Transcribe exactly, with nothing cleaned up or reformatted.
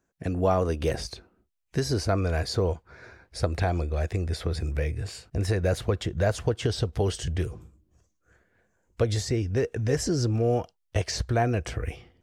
and wow the guest. This is something I saw some time ago. I think this was in Vegas. And say that's what you that's what you're supposed to do. But you see, th- this is more explanatory.